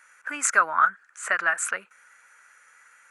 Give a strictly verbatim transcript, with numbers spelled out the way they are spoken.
"Please go on," said Leslie.